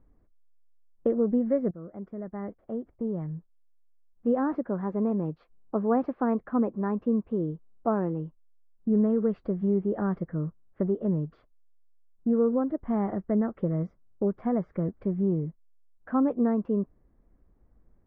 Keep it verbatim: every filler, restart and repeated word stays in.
It will be visible until about eight p m The article has an image of where to find Comet nineteen P, Borrelly. You may wish to view the article for the image. You will want a pair of binoculars or telescope to view Comet nineteen